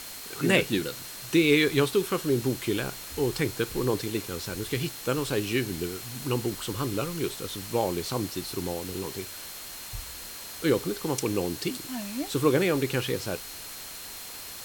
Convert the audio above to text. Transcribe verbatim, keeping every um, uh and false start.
Nej, julen. Det är, jag stod framför min bokhylla och tänkte på någonting liknande så här. Nu ska jag hitta någon så här jul, någon bok som handlar om just alltså vanlig samtidsroman eller någonting. Och jag kunde inte komma på någonting. Nej. Så frågan är om det kanske är så här,